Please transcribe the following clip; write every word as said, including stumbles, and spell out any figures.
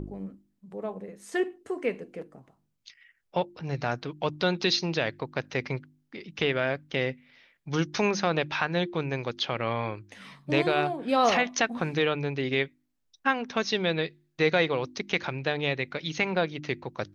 조금 뭐라 그래 슬프게 느낄까 봐. 어, 근데 나도 어떤 뜻인지 알 것 같아. 그, 이렇게 막 이렇게 물풍선에 바늘 꽂는 것처럼 내가 어, 야, 살짝 건드렸는데 이게 팡 터지면은 내가 이걸 어떻게 감당해야 될까? 이 생각이 들 것 같아.